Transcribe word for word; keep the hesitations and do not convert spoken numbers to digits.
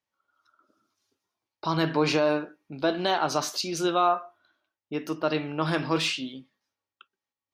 Panebože, ve dne a za střízliva je to tady mnohem horší.